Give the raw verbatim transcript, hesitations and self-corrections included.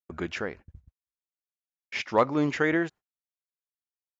a good trade. Struggling traders,